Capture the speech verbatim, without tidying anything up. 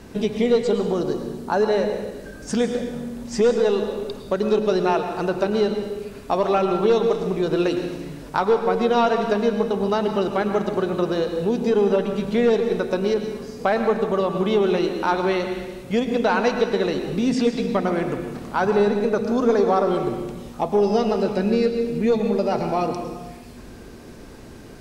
இங்கே கீழே செல்லும் பொழுது அதிலே ஸ்லிட் சேறுகள் படிந்திருப்பதினால் அந்த தண்ணீர் அவர்களால் உபயோகப்படுத்த முடிவதில்லை. ஆகவே பதினாறு அடி தண்ணீர் மட்டும் தான் இப்பொழுது பயன்படுத்தப்படுகின்றது. நூற்றி இருபது அடிக்கு கீழே இருக்கின்ற தண்ணீர் பயன்படுத்தப்பட முடியவில்லை. ஆகவே இருக்கின்ற அணைக்கட்டுகளை டீஸ்லிட்டிங் பண்ண வேண்டும், அதில் இருக்கின்ற தூர்களை வார வேண்டும். அப்பொழுதுதான் அந்த தண்ணீர் உபயோகமுள்ளதாக மாறும்.